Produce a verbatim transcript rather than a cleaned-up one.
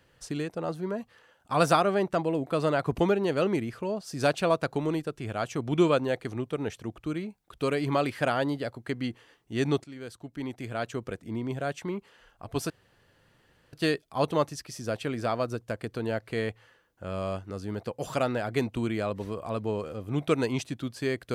silie to nazvime. Ale zároveň tam bolo ukázané, ako pomerne veľmi rýchlo si začala tá komunita tých hráčov budovať nejaké vnútorné štruktúry, ktoré ich mali chrániť ako keby jednotlivé skupiny tých hráčov pred inými hráčmi. A v podstate automaticky si začali zavádzať takéto nejaké, uh, nazvime to, ochranné agentúry alebo, alebo vnútorné inštitúcie, ktoré